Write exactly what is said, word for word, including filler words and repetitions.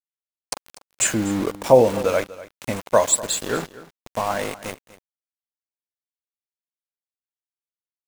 to a poem that I came across this year by a